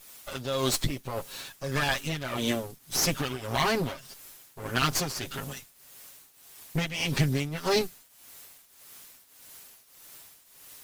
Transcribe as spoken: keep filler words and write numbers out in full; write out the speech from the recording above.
those people that, you know, you secretly align with, or not so secretly. Maybe inconveniently.